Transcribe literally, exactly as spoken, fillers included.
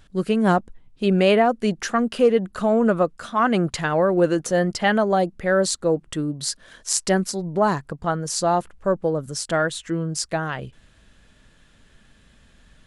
Looking up, he made out the truncated cone of a conning tower with its antenna-like periscope tubes stenciled black upon the soft purple of the star-strewn sky.